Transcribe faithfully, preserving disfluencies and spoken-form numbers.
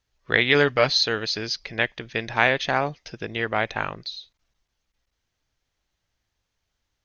Regular bus services connect Vindhyachal to the nearby towns.